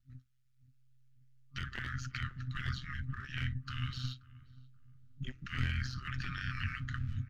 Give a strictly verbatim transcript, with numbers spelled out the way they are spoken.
te pides que cuáles son mis proyectos y pues ahorita nada más lo que